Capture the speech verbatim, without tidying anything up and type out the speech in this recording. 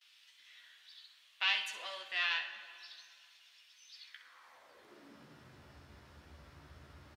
Bye to all of that.